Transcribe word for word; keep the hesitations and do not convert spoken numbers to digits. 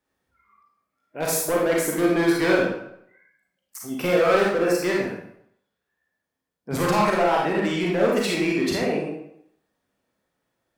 That's what makes the good news good. You can't earn it, but it's given. As we're talking about identity, you know that you need to change.